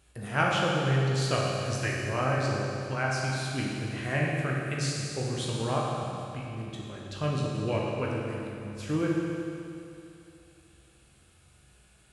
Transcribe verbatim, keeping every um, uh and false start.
And how shall the mantle suffer as they rise in a glassy sweep and hang for an instant over some rock beaten into by tons of water, whether they can go through it